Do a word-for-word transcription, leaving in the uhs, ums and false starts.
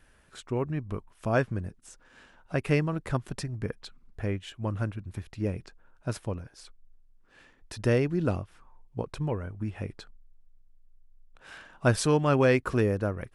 Extraordinary book, five minutes. I came on a comforting bit, page one hundred fifty-eight, as follows. Today we love what tomorrow we hate. I saw my way clear directly.